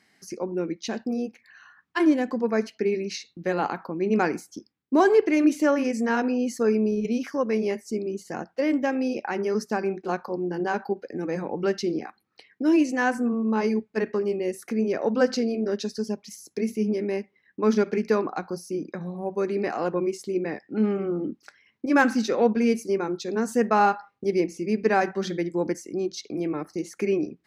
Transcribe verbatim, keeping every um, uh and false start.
si obnoviť šatník a nenakupovať príliš veľa ako minimalisti. Módny priemysel je známy svojimi rýchlo meniacimi sa trendami a neustálým tlakom na nákup nového oblečenia. Mnohí z nás majú preplnené skrine oblečením, no často sa pristihneme možno pri tom, ako si hovoríme alebo myslíme, mm, nemám si čo obliecť, nemám čo na seba, neviem si vybrať, bože, veď vôbec nič nemám v tej skrini.